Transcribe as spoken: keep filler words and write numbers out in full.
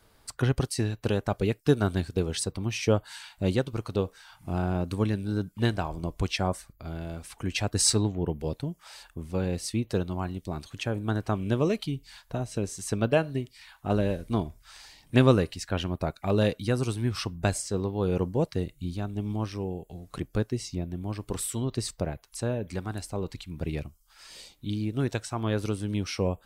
Скажи про ці три етапи, як ти на них дивишся? Тому що я, до прикладу, доволі недавно почав включати силову роботу в свій тренувальний план. Хоча він в мене там невеликий, та, семиденний, але, ну, невеликий, скажімо так. Але я зрозумів, що без силової роботи я не можу укріпитись, я не можу просунутись вперед. Це для мене стало таким бар'єром. І, ну, і так само я зрозумів, що